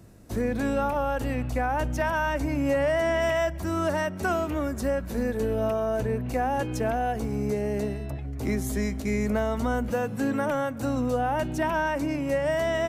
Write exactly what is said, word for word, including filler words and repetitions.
फिर और क्या चाहिए, तू है तो मुझे फिर और क्या चाहिए। किसी की ना मदद ना दुआ चाहिए।